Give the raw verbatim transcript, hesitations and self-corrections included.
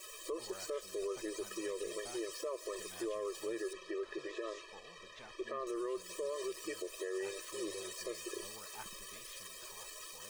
So successful was his appeal that when he himself went a few hours later to see what could be done, he found the road thronged with people carrying food and necessities. Lower activation costs for